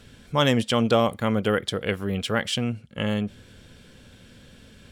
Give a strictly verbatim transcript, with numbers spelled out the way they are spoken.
My name is John Dark. I'm a director at Every Interaction, and